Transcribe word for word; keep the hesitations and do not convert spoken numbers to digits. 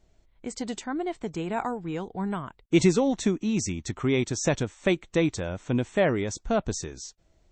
is to determine if the data are real or not. It is all too easy to create a set of fake data for nefarious purposes.